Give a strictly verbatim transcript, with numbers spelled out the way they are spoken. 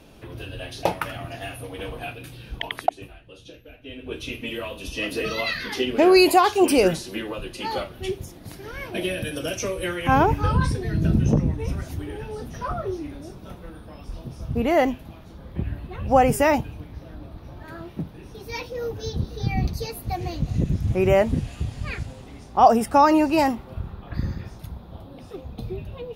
within the next hour, hour and a half, and we know what happened on Tuesday night. Let's check back in with Chief Meteorologist James Adelot. Who are you talking to? Severe weather team coverage. Again, in the metro area, huh? No severe thunderstorm threat. We did. He did. What'd he say? Um, he said he'll be here in just a minute. He did? Yeah. Oh, he's calling you again.